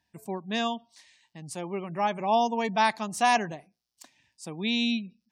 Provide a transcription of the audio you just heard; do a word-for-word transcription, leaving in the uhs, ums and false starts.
to Fort Mill. And so we're going to drive it all the way back on Saturday. So we